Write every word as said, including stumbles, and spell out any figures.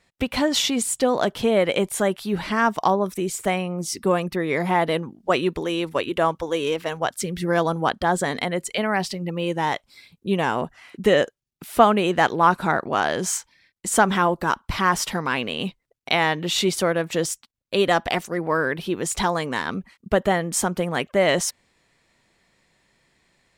because she's still a kid, it's like you have all of these things going through your head and what you believe, what you don't believe, and what seems real and what doesn't. And it's interesting to me that, you know, the phony that Lockhart was somehow got past Hermione and she sort of just ate up every word he was telling them. But then something like this,